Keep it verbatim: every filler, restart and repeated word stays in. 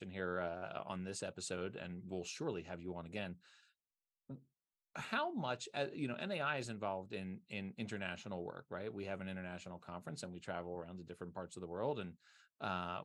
here uh, on this episode, and we'll surely have you on again. How much, uh, you know, N A I is involved in in international work, right? We have an international conference and we travel around to different parts of the world, and uh,